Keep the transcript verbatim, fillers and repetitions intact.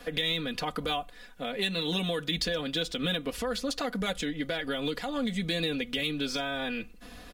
game and talk about uh, it in a little more detail in just a minute. But first, let's talk about your, your background. Luke, how long have you been in the game design